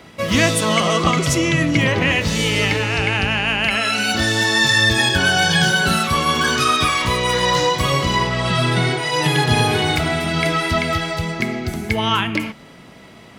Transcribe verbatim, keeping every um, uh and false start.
越走心越甜。